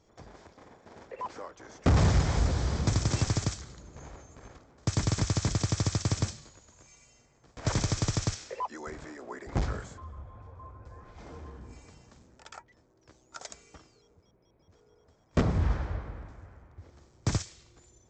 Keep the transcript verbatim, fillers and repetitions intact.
Charges. U A V awaiting orders.